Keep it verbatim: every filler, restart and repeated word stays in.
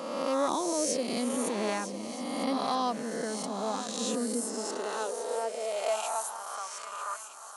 We're almost at Amsterdam. Oh, we're to walk. We're just